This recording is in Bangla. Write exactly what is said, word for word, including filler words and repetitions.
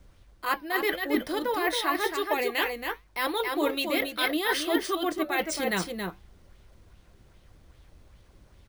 আপনাদের উদ্ধত আর সাহায্য করে না এমন কর্মীদের আমি আর সহ্য করতে পারছি না।